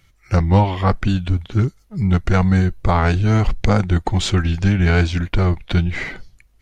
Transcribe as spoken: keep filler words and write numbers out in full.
La mort rapide de ne permet par ailleurs pas de consolider les résultats obtenus.